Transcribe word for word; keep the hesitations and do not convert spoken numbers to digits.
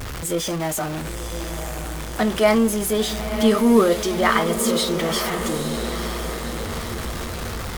sich in der Sonne und gönnen Sie sich die Ruhe, die wir alle zwischendurch verdienen.